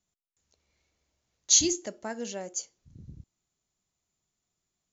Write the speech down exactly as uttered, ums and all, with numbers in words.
чисто поржать